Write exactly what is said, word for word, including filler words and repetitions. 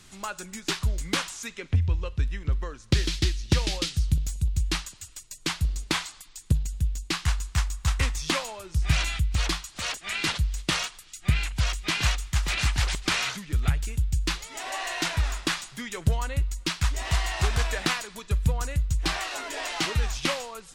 My the musical mix-seeking people of the universe, this is yours. It's yours. Do you like it? Yeah. Do you want it? Yeah. Well, if you had it, would you flaunt it? Hell yeah. Well, it's yours.